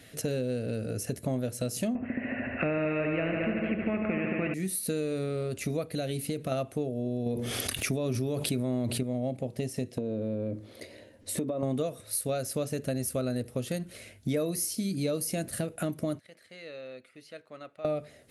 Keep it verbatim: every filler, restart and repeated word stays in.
cette conversation. Il euh, y a un tout petit point que je souhaite juste, euh, tu vois, clarifier par rapport aux, tu vois, aux joueurs qui vont, qui vont remporter cette, euh, ce ballon d'or, soit, soit cette année, soit l'année prochaine. Il y a aussi, il y a aussi un, tra- un point très très euh, crucial qu'on n'a pas